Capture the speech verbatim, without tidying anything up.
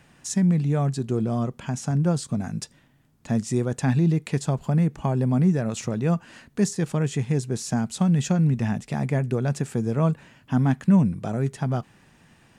سه میلیارد دلار پس‌انداز کنند. تجزیه و تحلیل کتابخانه پارلمانی در استرالیا به سفارش حزب سبزها نشان می‌دهد که اگر دولت فدرال همکنون برای طبق